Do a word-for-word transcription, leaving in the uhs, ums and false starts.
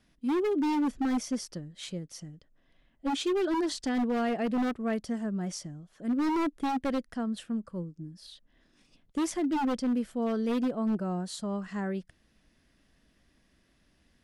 "You will be with my sister," she had said, "and she will understand why I do not write to her myself, and will not think that it comes from coldness." This had been written before Lady Ongar saw Harry